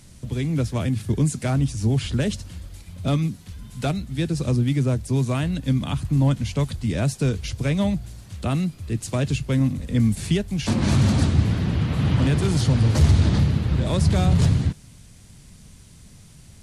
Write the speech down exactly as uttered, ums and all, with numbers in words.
bringen. Das war eigentlich für uns gar nicht so schlecht. Ähm, dann wird es also wie gesagt so sein, im achten, neunten Stock die erste Sprengung, dann die zweite Sprengung im vierten Stock. Und jetzt ist es schon so. Der Oscar